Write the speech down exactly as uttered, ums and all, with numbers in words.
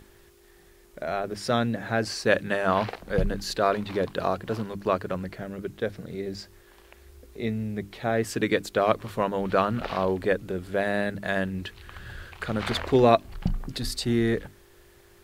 Uh, the sun has set now and it's starting to get dark. It doesn't look like it on the camera, but it definitely is. In the case that it gets dark before I'm all done, I'll get the van and kind of just pull up just here